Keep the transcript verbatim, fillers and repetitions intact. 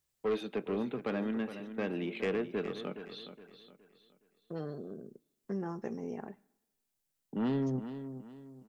Por eso te pregunto, para mí una siesta ligera es de dos horas. Mm, no, de media hora. Mm.